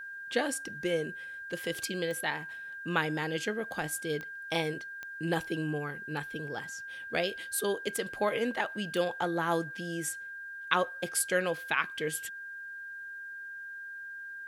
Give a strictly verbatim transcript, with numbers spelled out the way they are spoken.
just been the fifteen minutes that my manager requested and nothing more, nothing less, right? So it's important that we don't allow these out external factors to